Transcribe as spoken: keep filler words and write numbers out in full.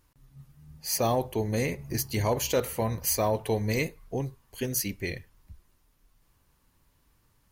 São Tomé ist die Hauptstadt von São Tomé und Príncipe.